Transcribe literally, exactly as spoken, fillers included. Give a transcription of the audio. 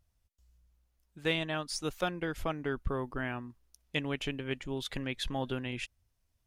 They announced the Thunder Funder program, in which individuals can make small donations.